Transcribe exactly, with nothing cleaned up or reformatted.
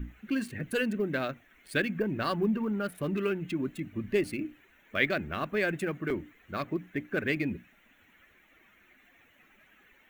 Cyclist హెచ్చరించకుండా సరిగ్గా నా ముందు ఉన్న సందులో నుంచి వచ్చి గుద్దేసి పైగా నాపై అరిచినప్పుడు నాకు తిక్క రేగింది.